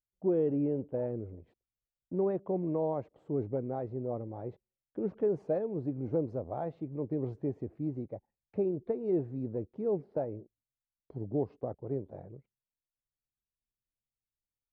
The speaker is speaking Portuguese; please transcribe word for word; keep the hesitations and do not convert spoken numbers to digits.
quarenta anos nisto. Não é como nós, pessoas banais e normais, que nos cansamos e que nos vamos abaixo e que não temos resistência física. Quem tem a vida que ele tem, por gosto há quarenta anos,